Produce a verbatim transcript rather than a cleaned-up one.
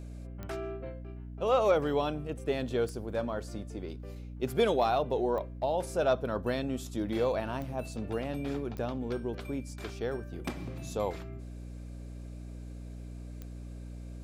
Hello everyone, it's Dan Joseph with M R C T V. It's been a while, but we're all set up in our brand new studio, and I have some brand new dumb liberal tweets to share with you. So